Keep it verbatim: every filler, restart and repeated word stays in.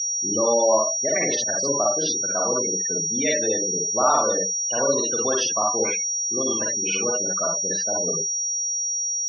Но я, конечно, хотел послушать про кого-нибудь, кто бегает, кто плавает, кого-нибудь, кто больше похож, ну, на таких животных, как перестовой.